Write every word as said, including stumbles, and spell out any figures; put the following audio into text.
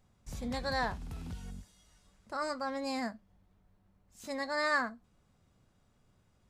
死んでくれ。タンのために死んでくれ。